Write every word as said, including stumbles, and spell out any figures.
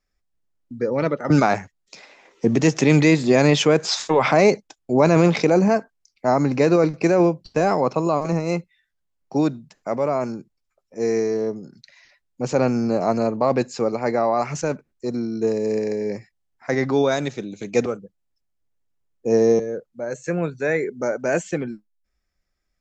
ب... وانا بتعامل معاها. البيت ستريم دي يعني شويه صفر وحايد، وانا من خلالها اعمل جدول كده وبتاع، واطلع منها ايه، كود عباره عن إيه، مثلا عن أربعة بتس ولا حاجه، او على حسب ال حاجه جوه يعني في ال- في الجدول ده. إيه، بقسمه ازاي، ب- بقسم